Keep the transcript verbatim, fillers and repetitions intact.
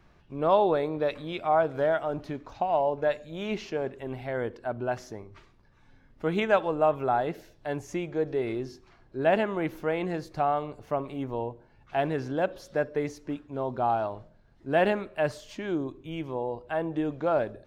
knowing that ye are thereunto called, that ye should inherit a blessing. For he that will love life and see good days, let him refrain his tongue from evil, and his lips that they speak no guile. Let him eschew evil and do good,